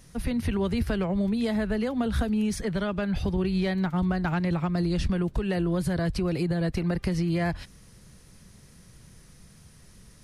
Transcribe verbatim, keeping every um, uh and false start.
في الوظيفة العمومية هذا اليوم الخميس إضرابا حضوريا عاما عن العمل يشمل كل الوزارات والإدارات المركزية